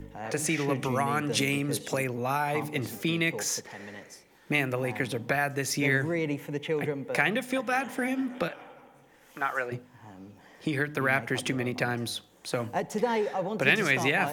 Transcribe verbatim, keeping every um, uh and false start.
to see LeBron James play live in Phoenix. Man, the Lakers are bad this year. Really for the children, I kind of feel bad for him, but not really. He hurt the Raptors too many times. So, uh, today I wanted but anyways, to yeah,